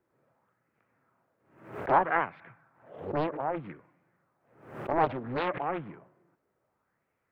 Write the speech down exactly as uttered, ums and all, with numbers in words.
God asked, where are you? Elijah, where are you?